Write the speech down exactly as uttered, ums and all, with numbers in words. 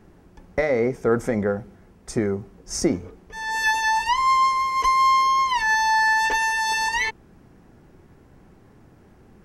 A, third finger, to C.